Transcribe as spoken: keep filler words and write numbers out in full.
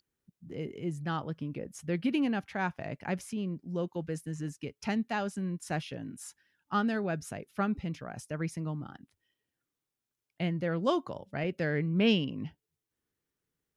is not looking good. So they're getting enough traffic. I've seen local businesses get ten thousand sessions on their website from Pinterest every single month. And they're local, right? They're in Maine.